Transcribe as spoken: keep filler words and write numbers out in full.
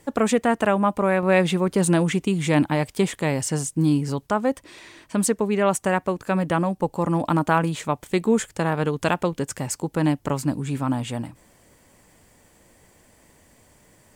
Prožité trauma projevuje v životě zneužitých žen a jak těžké je se z něj zotavit, jsem si povídala s terapeutkami Danou Pokornou a Natálií Švab-Figuš, které vedou terapeutické skupiny pro zneužívané ženy.